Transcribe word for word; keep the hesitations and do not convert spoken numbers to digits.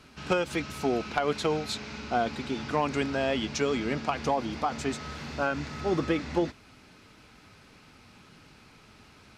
Perfect for power tools. Uh, could get your grinder in there, your drill, your impact driver, your batteries, um, all the big bulk